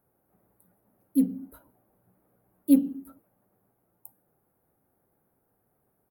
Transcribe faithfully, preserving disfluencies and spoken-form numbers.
ip, ip.